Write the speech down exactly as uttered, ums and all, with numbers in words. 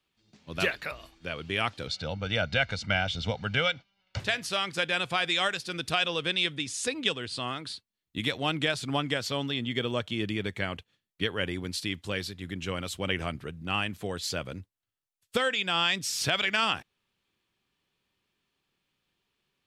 Well, that, Decca. That would be Octo still, but yeah, Decca Smash is what we're doing. Ten songs identify the artist and the title of any of the singular songs. You get one guess and one guess only, and you get a Lucky Idiot account. Get ready. When Steve plays it, you can join us, one eight hundred nine four seven three nine seven nine.